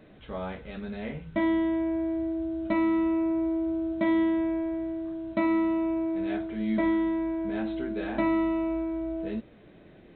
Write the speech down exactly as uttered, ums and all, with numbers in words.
Try M and A. And after you've mastered that,